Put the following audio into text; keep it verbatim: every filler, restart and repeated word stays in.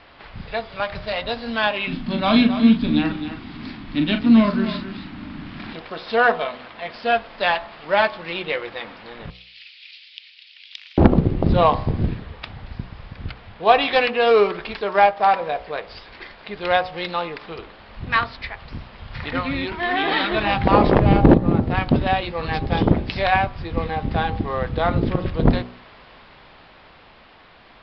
It doesn't, like I say, it doesn't matter. You just put all your fruits in there in different orders to preserve them, except that rats would eat everything in it. So, what are you going to do to keep the rats out of that place? Keep the rats from eating all your food? Mouse traps. You don't, you, you're not going to have mouse traps. You don't have time for that. You don't have time for cats. You don't have time for dinosaurs. But